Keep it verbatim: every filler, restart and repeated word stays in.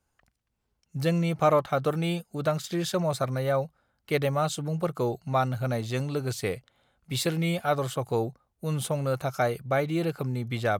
जोंनि भारत हादरनि उदांस्त्रि सोमावसारनायाव गेदेमा सुबुंफोरखौ मान होनायजों लोगोसे बिसोरनि आदर्शखौ उनसंनो थाखाय बायदि रोखोमनि बिजाब